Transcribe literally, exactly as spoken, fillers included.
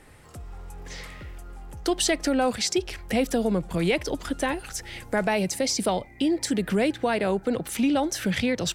Topsector Logistiek heeft daarom een project opgetuigd waarbij het festival Into the Great Wide Open op Vlieland fungeert als